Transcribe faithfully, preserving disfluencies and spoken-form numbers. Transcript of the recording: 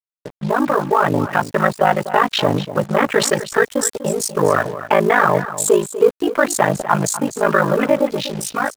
Number one in customer satisfaction with mattresses purchased in-store. And now, save fifty percent on the Sleep Number limited edition Smart